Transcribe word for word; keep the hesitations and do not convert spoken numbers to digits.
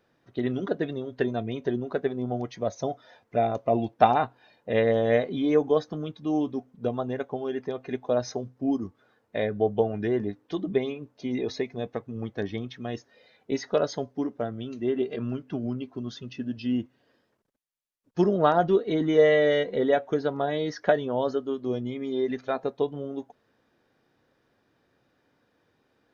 porque ele nunca teve nenhum treinamento, ele nunca teve nenhuma motivação para lutar, é, e eu gosto muito do, do, da maneira como ele tem aquele coração puro, é, bobão dele. Tudo bem que eu sei que não é para muita gente, mas esse coração puro para mim dele é muito único no sentido de, por um lado, ele é, ele é a coisa mais carinhosa do, do anime, e ele trata todo mundo